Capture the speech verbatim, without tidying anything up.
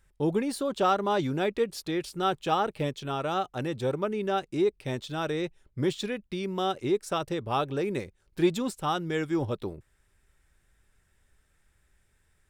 ઓગણીસસો ચારમાં યુનાઇટેડ સ્ટેટ્સના ચાર ખેંચનારા અને જર્મનીના એક ખેંચનારે મિશ્રિત ટીમમાં એક સાથે ભાગ લઈને ત્રીજું સ્થાન મેળવ્યું હતું.